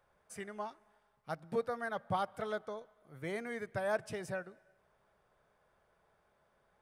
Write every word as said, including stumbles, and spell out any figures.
Cinema అద్భుతమైన పాత్రలతో వేణు ఇది తయారు చేశాడు.